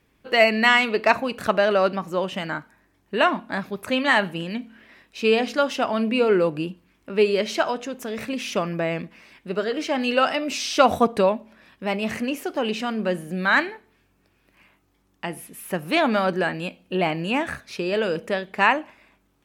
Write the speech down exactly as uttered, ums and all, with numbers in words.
את העיניים וכך הוא יתחבר לעוד מחזור שינה. לא, אנחנו צריכים להבין שיש לו שעון ביולוגי, ויש שעות שהוא צריך לישון בהם, וברגע שאני לא אמשוך אותו, ואני אכניס אותו לישון בזמן, אז סביר מאוד להניח שיהיה לו יותר קל